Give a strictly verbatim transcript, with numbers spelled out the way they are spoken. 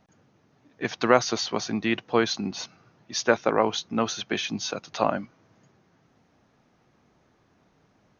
If Drusus was indeed poisoned, his death aroused no suspicions at the time.